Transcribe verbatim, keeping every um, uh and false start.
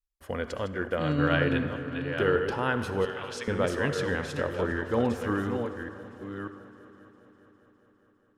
when it's underdone, mm-hmm. right? And yeah. there are times where I was thinking about your Instagram stuff where you're going through